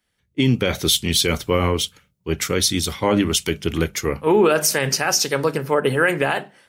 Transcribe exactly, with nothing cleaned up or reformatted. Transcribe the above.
in Bathurst, New South Wales, where Tracy is a highly respected lecturer. Oh, that's fantastic. I'm looking forward to hearing that.